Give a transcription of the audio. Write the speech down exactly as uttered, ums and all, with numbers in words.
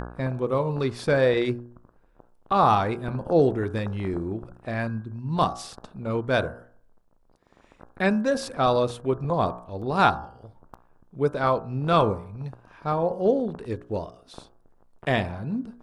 and would only say, I am older than you and must know better. And this Alice would not allow without knowing how old it was, and